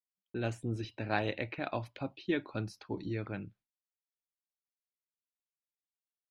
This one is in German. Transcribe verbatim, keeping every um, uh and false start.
Lassen sich Dreiecke auf Papier konstruieren?